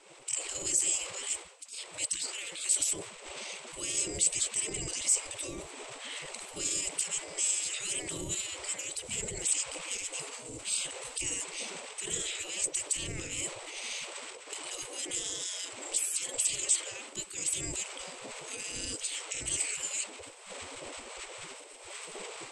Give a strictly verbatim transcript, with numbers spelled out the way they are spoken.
اللي هو زي ولد بيتأخر عن حصصه ومش بيحترم المدرسين بتوعه، وكمان حوار ان هو كان على طول بيعمل مشاكل يعني وكده. فانا حاولت اتكلم معاه اللي هو انا مش انا مش هنا عشان اعاقبك، عشان برضه اعمل لك حاجه وحشه.